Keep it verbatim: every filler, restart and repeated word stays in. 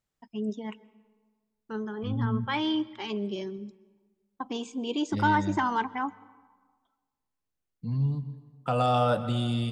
Avenger. Nontonnya hmm. sampai ke Endgame. Tapi sendiri suka nggak yeah, yeah. sih sama Marvel? Hmm, kalau di